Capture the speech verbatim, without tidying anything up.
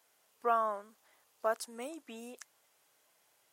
brown, but maybe